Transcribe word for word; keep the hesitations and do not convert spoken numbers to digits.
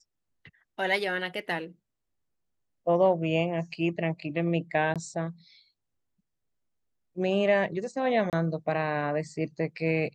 Hola, Joana, ¿qué tal? Todo bien aquí, tranquilo en mi casa. Mira, yo te estaba llamando para decirte que